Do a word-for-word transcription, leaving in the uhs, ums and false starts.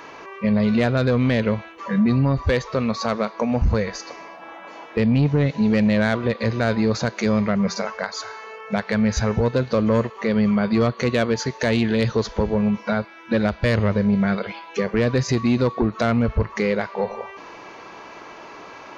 En la Ilíada de Homero, el mismo Hefesto nos habla cómo fue esto. Temible y venerable es la diosa que honra nuestra casa, la que me salvó del dolor que me invadió aquella vez que caí lejos por voluntad de la perra de mi madre, que habría decidido ocultarme porque era cojo.